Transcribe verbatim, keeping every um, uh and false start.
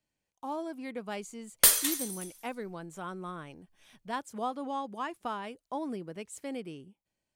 all of your devices, even when everyone's online. That's wall-to-wall Wi-Fi only with Xfinity.